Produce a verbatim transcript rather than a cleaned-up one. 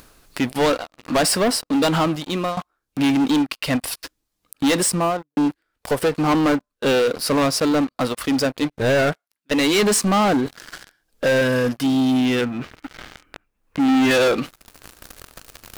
wir wollen, weißt du was? Und dann haben die immer gegen ihn gekämpft. Jedes Mal, wenn Prophet Muhammad, äh, sallallahu alaihi wasallam, also Frieden sagt ihm, ja, ja. wenn er jedes Mal äh, die, die, äh,